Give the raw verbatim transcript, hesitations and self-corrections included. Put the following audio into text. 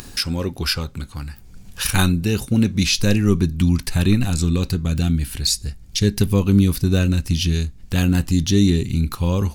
شما رو گشاد میکنه. خنده خون بیشتری رو به دورترین عضلات بدن میفرسته. چه اتفاقی میفته در نتیجه؟ در نتیجه این کار